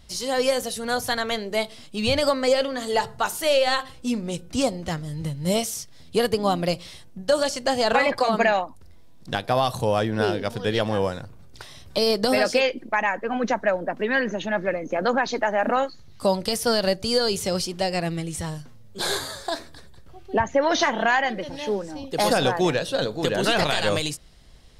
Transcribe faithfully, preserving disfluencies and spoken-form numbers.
Si yo ya había desayunado sanamente y viene con medialunas, las pasea y me tienta, ¿me entendés? Y ahora tengo hambre. Dos galletas de arroz. ¿Cuáles con... compró? De acá abajo hay una sí, cafetería muy buena. Eh, dos Pero qué, pará, tengo muchas preguntas. Primero el desayuno de Florencia. Dos galletas de arroz. Con queso derretido y cebollita caramelizada. La cebolla es rara en desayuno. Sí. Es una locura, es una locura. No es raro.